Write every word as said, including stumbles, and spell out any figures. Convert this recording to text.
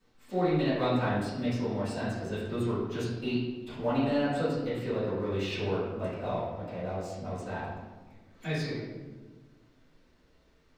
forty minute runtimes makes a little more sense, because if those were just eight twenty minute episodes, it'd feel like a really short, like, oh, okay, that was that was that. I see.